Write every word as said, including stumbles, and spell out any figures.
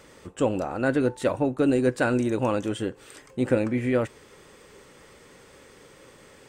重的啊。那这个脚后跟的一个站立的话呢，就是你可能必须要